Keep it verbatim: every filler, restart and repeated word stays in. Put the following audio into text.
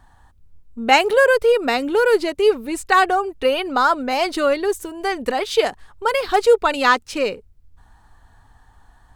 બેંગલુરુથી મેંગલુરુ જતી વિસ્ટાડોમ ટ્રેનમાં મેં જોયેલું સુંદર દૃશ્ય મને હજુ પણ યાદ છે.